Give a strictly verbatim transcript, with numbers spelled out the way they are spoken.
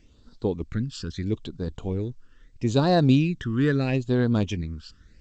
thought the prince as he looked at their toil, desire me to realize their imaginings.